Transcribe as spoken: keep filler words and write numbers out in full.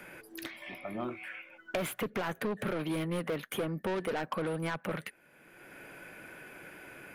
español. Este plato proviene del tiempo de la colonia portuguesa.